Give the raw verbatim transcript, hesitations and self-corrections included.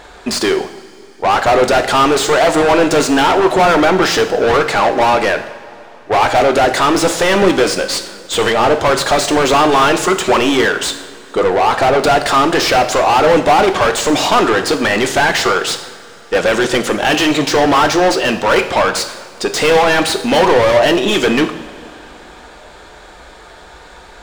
do. rock auto dot com is for everyone and does not require membership or account login. rock auto dot com is a family business, serving auto parts customers online for twenty years. Go to rock auto dot com to shop for auto and body parts from hundreds of manufacturers. They have everything from engine control modules and brake parts to tail lamps, motor oil, and even new